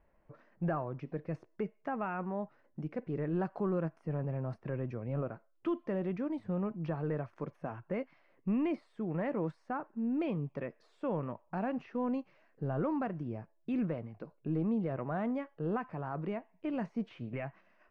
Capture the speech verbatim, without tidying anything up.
da oggi, perché aspettavamo di capire la colorazione delle nostre regioni. Allora, tutte le regioni sono gialle rafforzate, nessuna è rossa, mentre sono arancioni la Lombardia, il Veneto, l'Emilia-Romagna, la Calabria e la Sicilia.